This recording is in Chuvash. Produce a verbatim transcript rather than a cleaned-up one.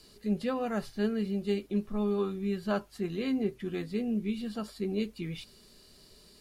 Тӗнче вара сцена ҫинче импровизациленӗ тӳресен виҫӗ сассине тивӗҫнӗ.